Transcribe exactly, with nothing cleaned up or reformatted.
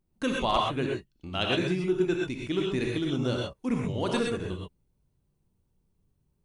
പാർക്കുകൾ നഗരജീവിതത്തിന്റെ തിക്കിലും തിരക്കിലും നിന്ന് ഒരു മോചനം തരുന്നു.